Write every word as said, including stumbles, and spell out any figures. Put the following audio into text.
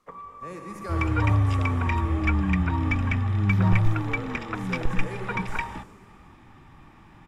Hey, these guys are on the side. Joshua says, hey,